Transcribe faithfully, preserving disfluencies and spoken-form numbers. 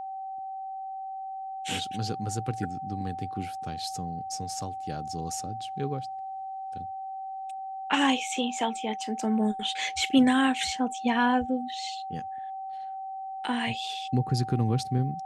Mas, mas, a- mas a partir do do momento em que os vegetais são, são salteados ou assados, eu gosto. Pronto. Ai, sim, salteados são tão bons. Espinafres salteados. Yeah. Ai, Uma coisa que eu não gosto mesmo